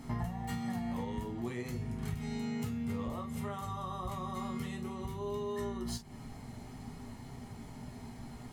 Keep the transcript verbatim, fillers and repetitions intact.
away from it was